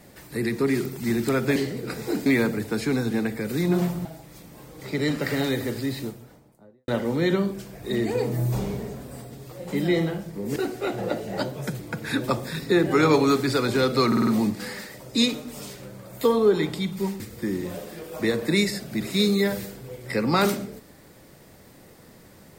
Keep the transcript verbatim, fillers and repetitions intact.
La directora técnica de prestaciones, Adriana Escardino. Gerenta general de ejercicio, Adriana Romero. Eh, Elena Romero. Es el problema cuando empieza a mencionar a todo el mundo. Y todo el equipo, este, Beatriz, Virginia, Germán,